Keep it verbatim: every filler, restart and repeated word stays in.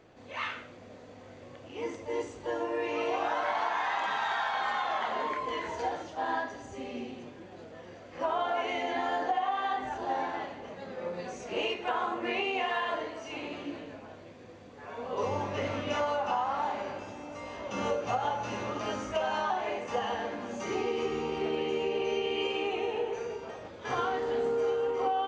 Yeah. Is this the real? Is this just fantasy? Caught in a landslide, no escape from reality. Open your eyes, look up to the skies and see.